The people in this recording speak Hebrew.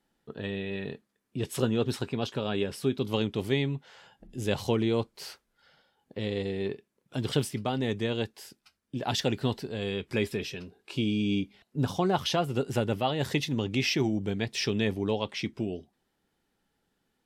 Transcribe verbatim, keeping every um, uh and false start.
יצרניות משחקים אשכרה יעשו איתו דברים טובים, זה יכול להיות, אני חושב סיבה נהדרת אשכרה לקנות פלייסטיישן, כי נכון לעכשיו זה, זה הדבר היחיד שאני מרגיש שהוא באמת שונה והוא לא רק שיפור.